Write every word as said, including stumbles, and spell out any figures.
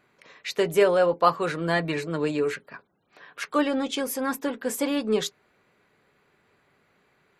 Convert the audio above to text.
что делало его похожим на обиженного ежика. В школе он учился настолько средне, что